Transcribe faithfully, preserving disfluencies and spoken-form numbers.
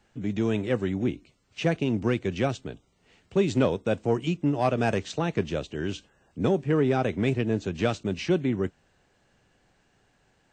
be doing every week, checking brake adjustment. Please note that for Eaton automatic slack adjusters, no periodic maintenance adjustment should be required.